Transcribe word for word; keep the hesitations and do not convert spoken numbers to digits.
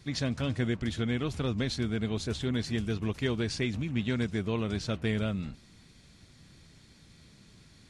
Realizan canje de prisioneros tras meses de negociaciones y el desbloqueo de seis mil millones de dólares a Teherán.